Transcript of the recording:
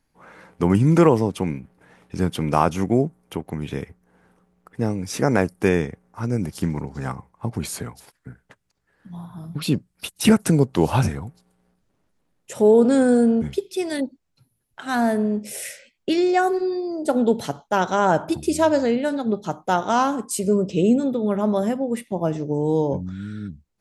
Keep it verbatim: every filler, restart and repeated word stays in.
너무 힘들어서 좀 이제 좀 놔주고 조금 이제 그냥 시간 날 때 하는 느낌으로 그냥 하고 있어요. 네. 아, 혹시 피티 같은 것도 하세요? 저는 네. 피티는 한 일 년 정도 받다가, 피티샵에서 일 년 정도 받다가, 지금은 개인 운동을 한번 해보고 싶어가지고, 음.